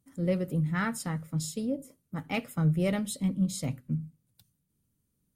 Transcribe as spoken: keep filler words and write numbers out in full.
libbet yn haadsaak fan sied, mar ek fan wjirms en ynsekten.